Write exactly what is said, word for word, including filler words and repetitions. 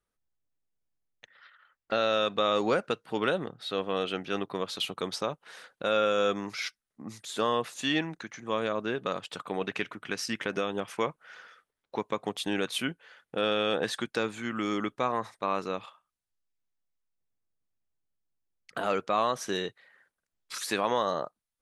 Euh, bah ouais, pas de problème. Ça, enfin, j'aime bien nos conversations comme ça. Euh, je- c'est un film que tu devrais regarder. Bah, je t'ai recommandé quelques classiques la dernière fois. Pourquoi pas continuer là-dessus? Euh, est-ce que t'as vu le, le Parrain par hasard? Ah, le Parrain, c'est c'est vraiment un